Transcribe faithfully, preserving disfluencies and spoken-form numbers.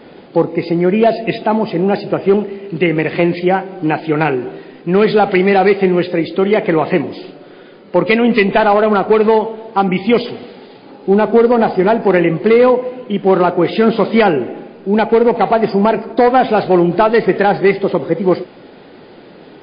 Porque, señorías, estamos en una situación de emergencia nacional. No es la primera vez en nuestra historia que lo hacemos. ¿Por qué no intentar ahora un acuerdo ambicioso? Un acuerdo nacional por el empleo y por la cohesión social. Un acuerdo capaz de sumar todas las voluntades detrás de estos objetivos.